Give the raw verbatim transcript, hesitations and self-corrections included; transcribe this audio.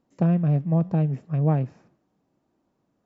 Time I have more time with my wife.